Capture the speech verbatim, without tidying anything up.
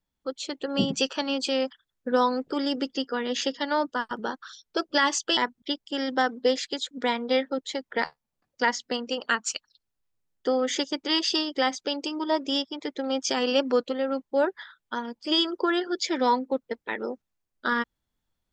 হচ্ছে তুমি যেখানে যে রং তুলি বিক্রি করে সেখানেও পাবা। তো গ্লাস ফ্যাব্রিকিল বা বেশ কিছু ব্র্যান্ডের হচ্ছে গ্লাস পেইন্টিং আছে। তো সেক্ষেত্রে সেই গ্লাস পেইন্টিং গুলা দিয়ে কিন্তু তুমি চাইলে বোতলের উপর ক্লিন করে হচ্ছে রং করতে পারো।